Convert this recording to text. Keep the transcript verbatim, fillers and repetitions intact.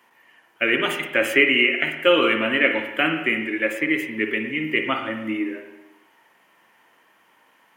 Además, esta serie ha estado de manera constante entre las series independientes más vendidas.